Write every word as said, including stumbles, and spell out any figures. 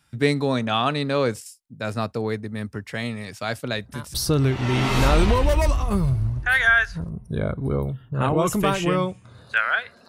been going on, you know, it's that's not the way they've been portraying it. So I feel like it's absolutely no. Hey guys. Yeah, Will. Right, welcome back, Will. Is that right?